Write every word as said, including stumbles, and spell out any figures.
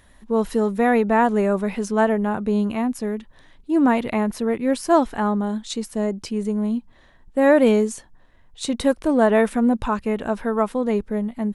will feel very badly over his letter not being answered. You might answer it yourself, Alma, she said teasingly. There it is. She took the letter from the pocket of her ruffled apron and